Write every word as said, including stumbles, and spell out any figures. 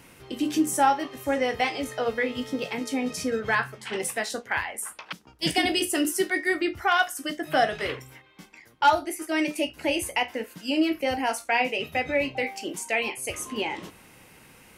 If you can solve it before the event is over, you can get entered into a raffle to win a special prize. There's going to be some super groovy props with a photo booth. All of this is going to take place at the Union Fieldhouse Friday, February thirteenth, starting at six p m